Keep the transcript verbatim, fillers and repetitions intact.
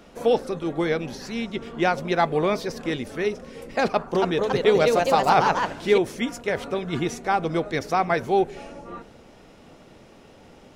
Força do goiano Cid e as mirabolâncias que ele fez, ela prometeu, prometeu essa palavra, palavra que eu fiz questão de riscar do meu pensar, mas vou